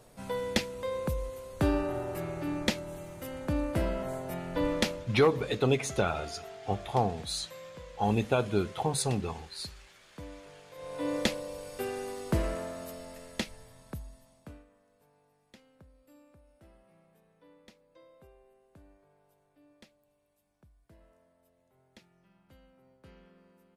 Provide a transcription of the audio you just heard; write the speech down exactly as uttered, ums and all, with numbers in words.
Job est en extase, en transe, en état de transcendance.